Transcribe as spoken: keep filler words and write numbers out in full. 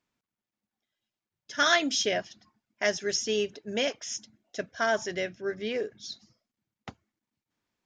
"Timeshift" has received mixed to positive reviews.